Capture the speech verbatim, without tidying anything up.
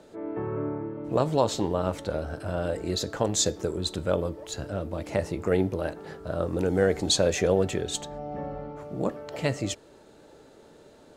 Love, Loss and Laughter uh, is a concept that was developed uh, by Kathy Greenblatt, um, an American sociologist. What Kathy's